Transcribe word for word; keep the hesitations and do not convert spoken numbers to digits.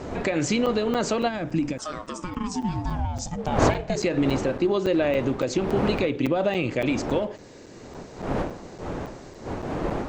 Cansino de una sola aplicación están recibiendo los docentes y administrativos de la educación pública y privada en Jalisco